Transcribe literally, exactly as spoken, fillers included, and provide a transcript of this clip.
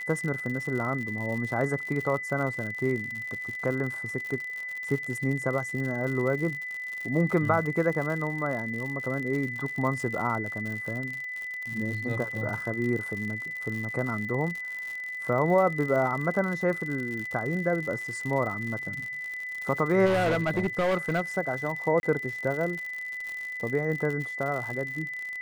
تستثمر في الناس اللي عنده. ما هو مش عايزك تيجي تقعد سنة وسنتين، انت بتتكلم في سكة ست سنين سبع سنين اقل واجب، وممكن مم. بعد كده كمان هم يعني هم كمان ايه يدوك منصب اعلى كمان، فاهم؟ ان انت بالظبط هتبقى اه خبير في المج... في المكان عندهم. فهو بيبقى عامة انا شايف التعيين ده بيبقى استثمار عامة. فطبيعي لما بالظبط تيجي اه تطور في نفسك عشان خاطر تشتغل، طبيعي انت لازم تشتغل على الحاجات دي.